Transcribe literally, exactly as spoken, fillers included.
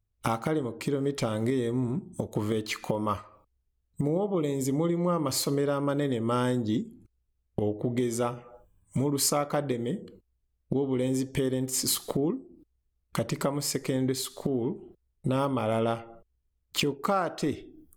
akali mu kilomita ng'emu okuva e Kikoma. Mu Obulenzi mulimu amasomero amanene mangi okugeza Mulusa Academy, Obulenzi Parents School, Katikamu Secondary School n'amalala. Kyokka ate